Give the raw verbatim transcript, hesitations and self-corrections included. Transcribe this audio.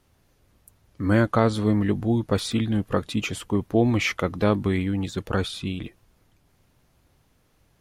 Мы оказываем любую посильную практическую помощь, когда бы ее ни запросили.